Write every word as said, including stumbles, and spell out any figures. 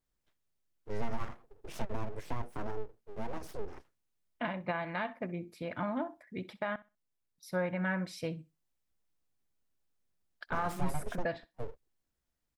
bize bak bir şeyler düşer falan demesinler. Yani derler tabii ki ama tabii ki ben söylemem bir şey. Ağzım Mesela çok sıkıdır.